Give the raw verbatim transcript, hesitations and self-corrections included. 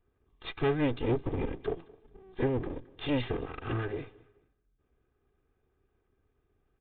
近づいてよく見ると、全部小さな穴で、